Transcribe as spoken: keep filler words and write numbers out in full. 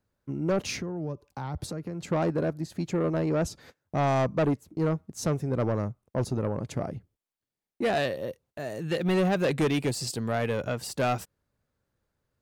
I'm not sure what apps I can try that have this feature on iOS, uh, but it's you know it's something that I wanna also that I wanna try. Yeah, uh, I mean they have that good ecosystem, right, of, of stuff.